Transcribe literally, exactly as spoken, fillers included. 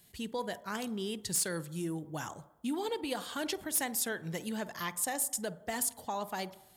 people that I need to serve you well. You want to be one hundred percent certain that you have access to the best qualified